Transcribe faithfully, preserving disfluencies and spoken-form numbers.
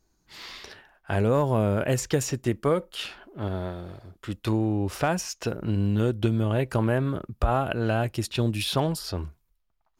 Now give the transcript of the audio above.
Alors, heu, est-ce qu'à cette époque, heu, plutôt faste, ne demeurait quand même pas la question du sens?